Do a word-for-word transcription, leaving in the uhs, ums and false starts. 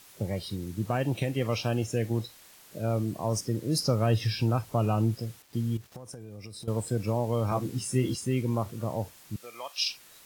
brechen. Die beiden kennt ihr wahrscheinlich sehr gut ähm, aus dem österreichischen Nachbarland. Die Vorzeigeregisseure für Genre haben Ich sehe, ich sehe gemacht oder auch The Lodge.